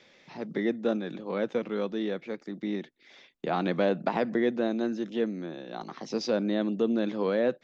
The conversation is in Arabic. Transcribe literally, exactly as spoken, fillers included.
بحب جدا الهوايات الرياضية بشكل كبير. يعني بقت بحب جدا ان انزل جيم، يعني حاسسها ان هي من ضمن الهوايات